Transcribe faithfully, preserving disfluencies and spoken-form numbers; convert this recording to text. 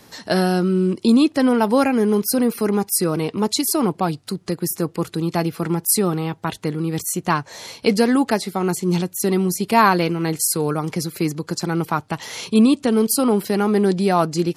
Um, in I T non lavorano e non sono in formazione, ma ci sono poi tutte queste opportunità di formazione a parte l'università? E Gianluca ci fa una segnalazione musicale, non è il solo, anche su Facebook ce l'hanno fatta. I N I T non sono un fenomeno di oggi, li